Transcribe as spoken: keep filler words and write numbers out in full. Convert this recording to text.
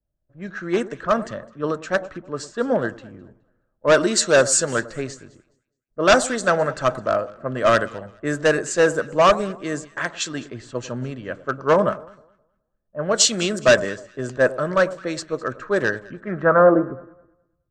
If you create the content, you'll attract people similar to you, or at least who have similar tastes as you. The last reason I want to talk about from the article is that it says that blogging is actually a social media for grown-ups. And what she means by this is that unlike Facebook or Twitter, you can generally